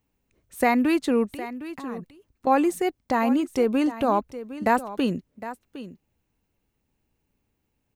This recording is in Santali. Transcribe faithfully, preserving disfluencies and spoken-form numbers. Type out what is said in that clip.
ᱥᱟᱱᱰᱩᱭᱤᱪ ᱨᱩᱴᱤ, ᱯᱚᱞᱤᱥᱮᱴ ᱴᱟᱭᱱᱤ ᱴᱮᱵᱤᱞ ᱴᱚᱯ ᱰᱟᱥᱴᱵᱤᱱ,